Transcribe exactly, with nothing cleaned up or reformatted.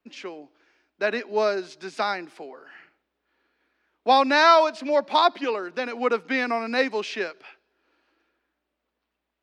potential that it was designed for. While now it's more popular than it would have been on a naval ship,